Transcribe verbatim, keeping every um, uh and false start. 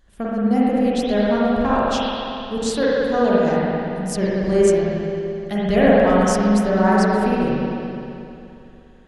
From the neck of each there hung a pouch, which certain color had, and certain blazon, and thereupon it seems their eyes were feeding.